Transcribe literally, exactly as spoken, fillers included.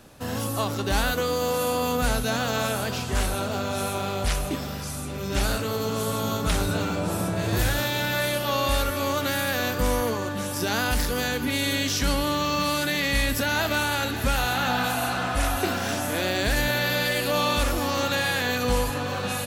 آخ در اومدش کرد در اومدش ای قربونه اون زخم پیشونی تبل پر